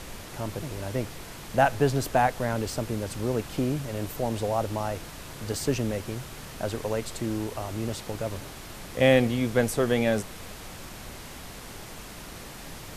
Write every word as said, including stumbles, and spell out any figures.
company. And I think that business background is something that's really key and informs a lot of my decision making as it relates to uh, municipal government. And you've been serving as